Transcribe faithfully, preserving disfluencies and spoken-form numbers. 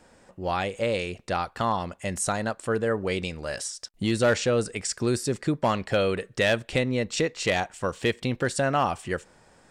Y A dot com and sign up for their waiting list. Use our show's exclusive coupon code DevKenyaChitChat for fifteen percent off your